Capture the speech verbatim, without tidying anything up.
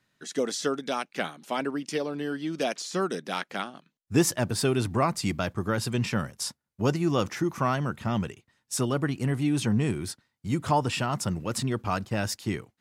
Go to Serta dot com. Find a retailer near you. That's Serta dot com. This episode is brought to you by Progressive Insurance. Whether you love true crime or comedy, celebrity interviews or news, you call the shots on what's in your podcast queue.